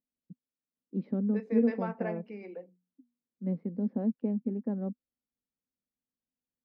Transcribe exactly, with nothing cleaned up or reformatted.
Y yo no Te quiero sientes más contar. tranquila. Me siento, ¿sabes qué, Angélica? No